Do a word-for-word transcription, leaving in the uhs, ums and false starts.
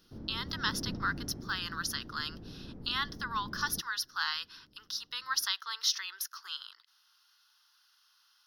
and domestic markets play in recycling, and the role customers play in keeping recycling streams clean.